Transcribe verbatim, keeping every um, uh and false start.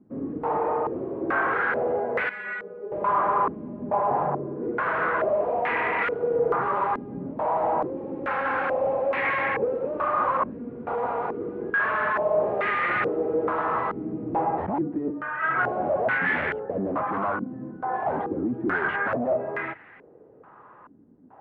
España Nacional, al servicio de España.